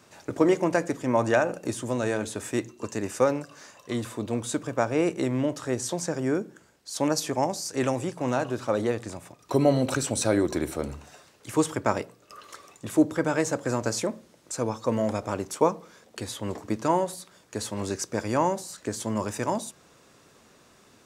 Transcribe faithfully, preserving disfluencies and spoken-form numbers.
Le premier contact est primordial et souvent d'ailleurs il se fait au téléphone et il faut donc se préparer et montrer son sérieux, son assurance et l'envie qu'on a de travailler avec les enfants. Comment montrer son sérieux au téléphone? Il faut se préparer. Il faut préparer sa présentation, savoir comment on va parler de soi, quelles sont nos compétences, quelles sont nos expériences, quelles sont nos références.